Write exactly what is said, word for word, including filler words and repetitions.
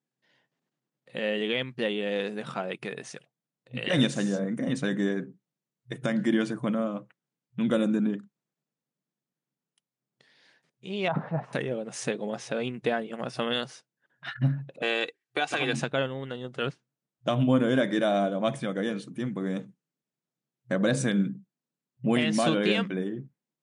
El gameplay eh, deja de qué desear. ¿En qué año Es... salió? ¿En qué año salió que es tan querido ese juego? No, nunca lo entendí. Y ahora salió, no sé, como hace veinte años más o menos. Eh, pasa que lo Tan, sacaron una y otra vez. tan bueno era que era lo máximo que había en su tiempo que me parece muy En su malo el tiempo, gameplay.